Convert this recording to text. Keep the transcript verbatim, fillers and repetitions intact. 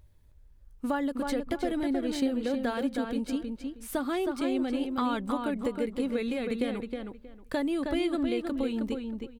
వాళ్లకు చట్టపరమైన విషయంలో దారి చూపించి, సహాయం చేయమని ఆ అడ్వొకేట్ దగ్గరికి వెళ్లి అడిగాను, కానీ ఉపయోగం లేకపోయింది.